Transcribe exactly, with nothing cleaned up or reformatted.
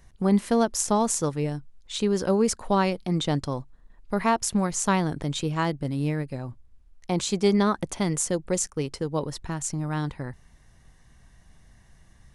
When Philip saw Sylvia, she was always quiet and gentle, perhaps more silent than she had been a year ago, and she did not attend so briskly to what was passing around her.